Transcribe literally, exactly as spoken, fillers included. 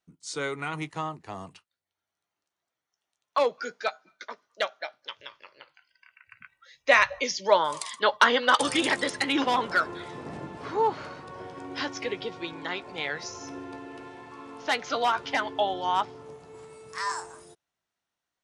So now he can't, can't. Oh, good God. Oh, no, no, no, no, no, no. That is wrong. No, I am not looking at this any longer. Whew. That's gonna give me nightmares. Thanks a lot, Count Olaf.